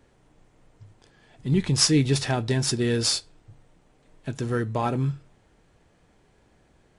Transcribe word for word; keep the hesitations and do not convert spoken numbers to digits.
And you can see just how dense it is at the very bottom.